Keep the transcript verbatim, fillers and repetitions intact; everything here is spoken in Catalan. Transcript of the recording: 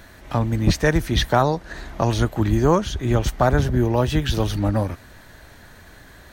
el Ministeri Fiscal, els acollidors i els pares biològics dels menors.